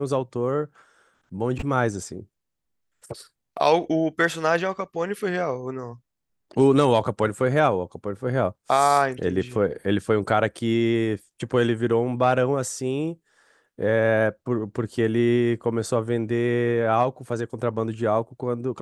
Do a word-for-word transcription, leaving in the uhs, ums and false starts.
os autores, bom demais, assim. Al- O personagem Al Capone foi real, ou não? O, não, o Al Capone foi real, o Al Capone foi real. Ah, Ele entendi. foi, ele foi um cara que, tipo, ele virou um barão assim, é, por- porque ele começou a vender álcool, fazer contrabando de álcool quando